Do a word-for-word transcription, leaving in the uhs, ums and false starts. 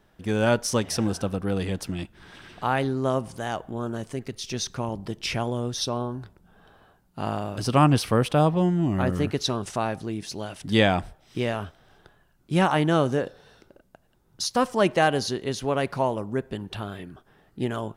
That's like some of the stuff that really hits me. I love that one. I think it's just called The Cello Song. Uh, Is it on his first album? Or? I think it's on Five Leaves Left. Yeah. Yeah. Yeah, I know. That stuff like that is is what I call a rip in time. You know,